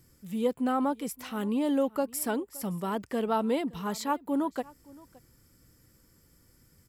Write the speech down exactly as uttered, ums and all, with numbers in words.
वियतनामक स्थानीय लोकक सङ्ग संवाद करबामे भाषाक कोनो